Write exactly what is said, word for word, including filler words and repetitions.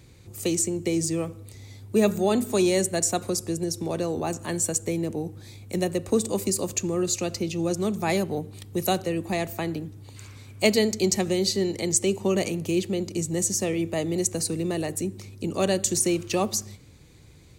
facing day zero. We have warned for years that SAPO's business model was unsustainable and that the Post Office of Tomorrow strategy was not viable without the required funding. Urgent intervention and stakeholder engagement is necessary by Minister Solly Malatsi in order to save jobs